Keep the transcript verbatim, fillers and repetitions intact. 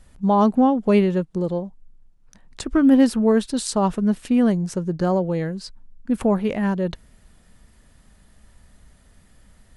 Magua waited a little, to permit his words to soften the feelings of the Delawares, before he added,